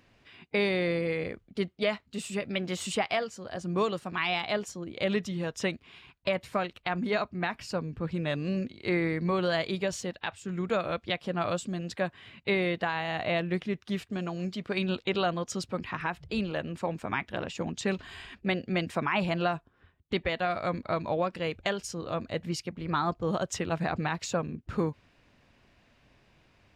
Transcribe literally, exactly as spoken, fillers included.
Øh, det, ja, det synes jeg, men det synes jeg altid, altså målet for mig er altid i alle de her ting, at folk er mere opmærksomme på hinanden. Øh, målet er ikke at sætte absolutter op. Jeg kender også mennesker, øh, der er, er lykkeligt gift med nogen, de på en, et eller andet tidspunkt har haft en eller anden form for magtrelation til. Men, men for mig handler debatter om, om overgreb altid om, at vi skal blive meget bedre til at være opmærksomme på